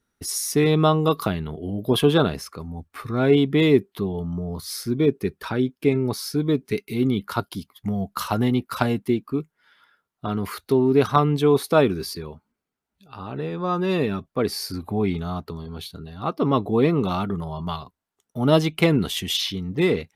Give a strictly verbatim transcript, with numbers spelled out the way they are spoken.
エッセイ漫画界の大御所じゃないですか。もうプライベートをもうすべて体験をすべて絵に描き、もう金に変えていく。あの太腕繁盛スタイルですよ。あれはね、やっぱりすごいなと思いましたね。あとまあご縁があるのはまあ、同じ県の出身で、